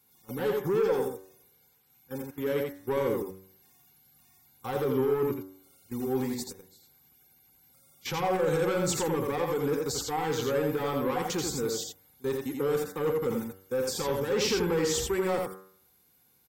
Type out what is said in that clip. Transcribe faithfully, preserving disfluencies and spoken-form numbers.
and make will and create woe. I, the Lord, do all these things. Shower heavens from above and let the skies rain down righteousness. Let the earth open, that salvation may spring up